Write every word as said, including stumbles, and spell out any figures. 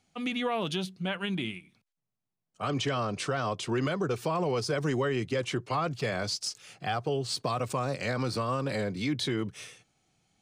I'm meteorologist Matt Rindy. I'm John Trout. Remember to follow us everywhere you get your podcasts, Apple, Spotify, Amazon, and YouTube.